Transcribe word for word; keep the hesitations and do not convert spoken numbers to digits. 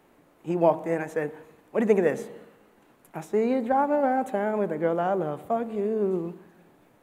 He walked in. I said, what do you think of this? I see you driving around town with a girl I love. Fuck you.